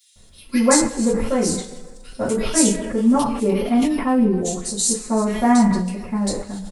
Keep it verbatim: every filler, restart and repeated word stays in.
He went to the priest, but the priest could not give any holy water to so abandoned a character.